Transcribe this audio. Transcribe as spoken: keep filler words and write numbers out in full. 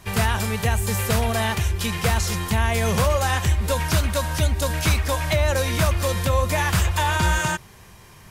踏み出せそうな気がしたよ。ほらドクンドクンと聞こえる横動が